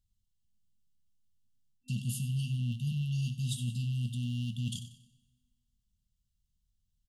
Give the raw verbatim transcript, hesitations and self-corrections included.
Quelques fourmis vont donner des de, de, de, de,